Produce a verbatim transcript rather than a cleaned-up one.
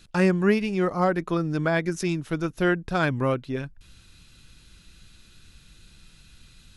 I am reading your article in the magazine for the third time, Rodya.